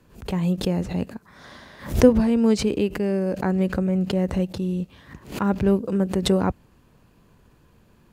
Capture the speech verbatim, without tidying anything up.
क्या ही किया जाएगा। तो भाई मुझे एक आदमी कमेंट किया था कि आप लोग मतलब जो आप